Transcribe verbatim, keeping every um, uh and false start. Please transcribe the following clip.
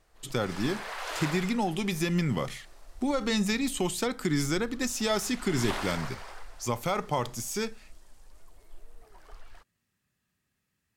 gösterdiği tedirgin olduğu bir zemin var. Bu ve benzeri sosyal krizlere bir de siyasi kriz eklendi. Zafer Partisi